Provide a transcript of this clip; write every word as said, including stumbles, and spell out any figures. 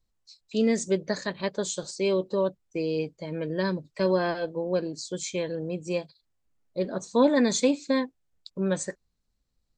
في ناس بتدخل حياتها الشخصية وتقعد ت- تعمل لها محتوى جوه السوشيال ميديا. الأطفال أنا شايفة هم